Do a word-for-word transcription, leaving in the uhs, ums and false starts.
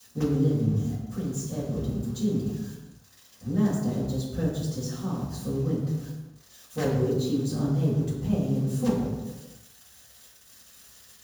We were living there, Prince Edward in Virginia. The master had just purchased his hogs for the winter, for which he was unable to pay in full.